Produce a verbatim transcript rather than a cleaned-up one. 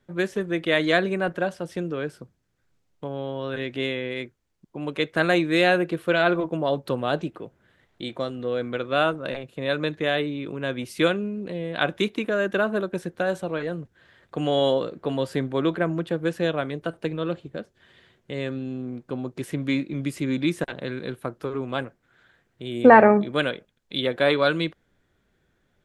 veces de que hay alguien atrás haciendo eso. O de que como que está la idea de que fuera algo como automático. Y cuando en verdad eh, generalmente hay una visión eh, artística detrás de lo que se está desarrollando. Como, como se involucran muchas veces herramientas tecnológicas, em, como que se invi- invisibiliza el, el factor humano. Y, y Claro. bueno, y acá igual mi